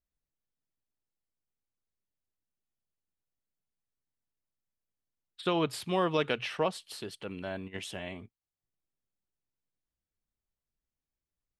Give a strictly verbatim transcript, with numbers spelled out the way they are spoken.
So it's more of like a trust system then, you're saying.